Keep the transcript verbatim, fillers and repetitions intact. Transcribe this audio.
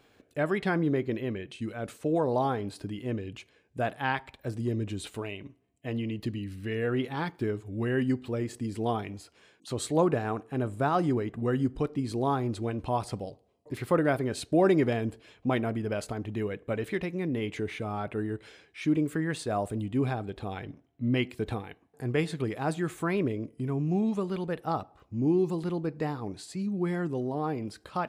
Every time you make an image, you add four lines to the image that act as the image's frame. And you need to be very active where you place these lines. So slow down and evaluate where you put these lines when possible. If you're photographing a sporting event, might not be the best time to do it. But if you're taking a nature shot or you're shooting for yourself and you do have the time, make the time. And basically, as you're framing, you know, move a little bit up, move a little bit down, see where the lines cut